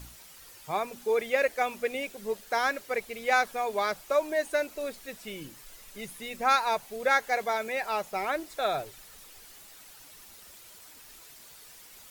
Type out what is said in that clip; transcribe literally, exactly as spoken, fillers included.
हम कोरियर कंपनीक भुगतान प्रक्रियासँ वास्तवमे सन्तुष्ट छी। ई सीधा आ पूरा करबामे आसान छल।